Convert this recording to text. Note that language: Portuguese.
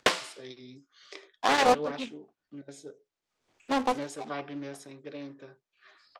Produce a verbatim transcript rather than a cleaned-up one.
Isso aí. Ah, eu, eu acho nessa, nessa vibe meio sangrenta.